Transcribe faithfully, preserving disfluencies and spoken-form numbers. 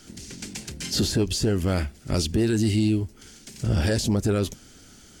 Se você observar as beiras de rio, o resto de materiais